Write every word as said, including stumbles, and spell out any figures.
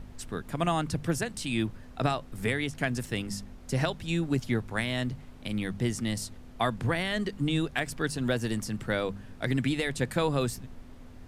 We're coming on to present to you about various kinds of things to help you with your brand and your business. Our brand new experts in residence and pro are going to be there to co-host